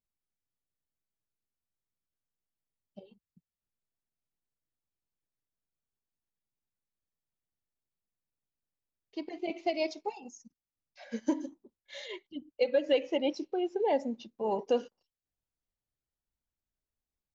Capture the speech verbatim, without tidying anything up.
Que pensei que seria tipo isso. Eu pensei que seria tipo isso mesmo. Tipo, tu...